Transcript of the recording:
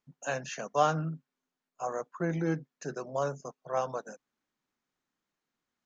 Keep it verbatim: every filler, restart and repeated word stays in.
and Shaban are a prelude to the month of Ramadan.